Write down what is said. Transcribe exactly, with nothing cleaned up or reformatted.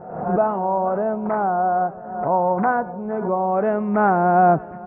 بهار من آمد نگار من